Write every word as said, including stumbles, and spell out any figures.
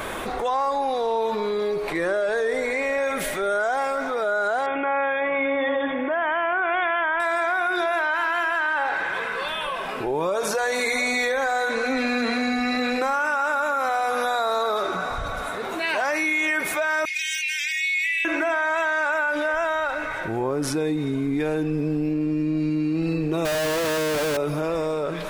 وزيناها